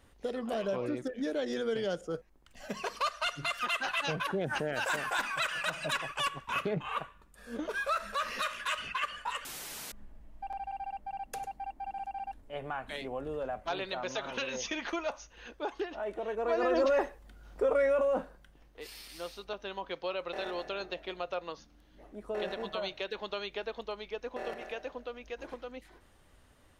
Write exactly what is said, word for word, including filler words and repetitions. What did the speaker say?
Hermana, tu señora y el vergazo. Es más, okay. Boludo, la puta. Valen, empezó a correr en círculos. Valen. Ay, corre, corre, Valen. corre, corre. Corre, gordo. Eh, nosotros tenemos que poder apretar el botón antes que él matarnos. Hijo de quédate junto a mí, quédate junto a mí, quédate junto a mí, quédate junto a mí, quédate junto a mí, quédate junto a mí.